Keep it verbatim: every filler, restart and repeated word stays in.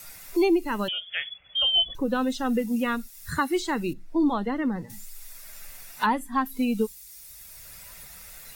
نمیتوانم کدامشان بگویم خفه شوید، او مادر من است. از هفته دو